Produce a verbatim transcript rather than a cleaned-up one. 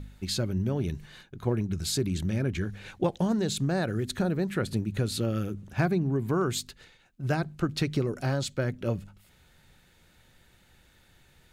seven million dollars, according to the city's manager. Well, on this matter, it's kind of interesting because uh, having reversed that particular aspect of